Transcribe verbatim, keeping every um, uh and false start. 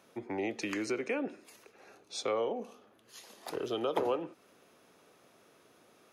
need to use it again. So there's another one.